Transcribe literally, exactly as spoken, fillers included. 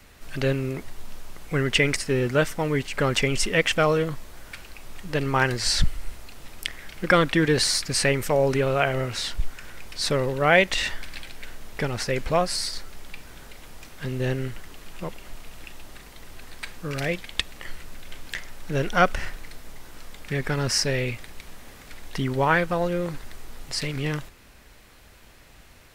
And then when we change to the left one, we're going to change the X value, then minus. We're going to do this the same for all the other arrows. So right, gonna say plus, and then oh, right, and then up, we're gonna say the Y value, same here.